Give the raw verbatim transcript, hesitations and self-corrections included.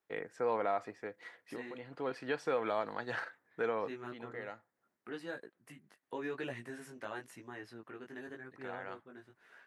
eh, se doblaba así, se, si vos Sí, ponías en tu bolsillo se doblaba nomás ya, de lo sí, me fino que acuerdo. era. Pero sí, ah, ti- obvio que la gente se sentaba encima de eso. Creo que tenés que tener cuidado luego Claro, con eso.